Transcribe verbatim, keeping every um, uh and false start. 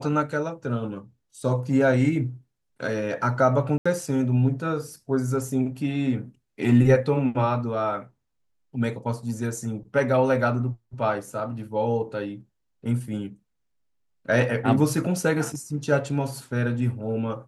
naquela trama. Só que aí é, acaba acontecendo muitas coisas assim que ele é tomado a, como é que eu posso dizer assim, pegar o legado do pai, sabe, de volta e, enfim. É, é, e Ah, você consegue se sentir a atmosfera de Roma